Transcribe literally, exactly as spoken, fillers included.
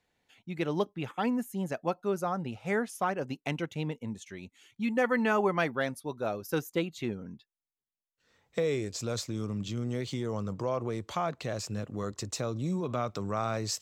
You get a look behind the scenes at what goes on the hair side of the entertainment industry. You never know where my rants will go, so stay tuned. Hey, it's Leslie Odom Junior here on the Broadway Podcast Network to tell you about the rise,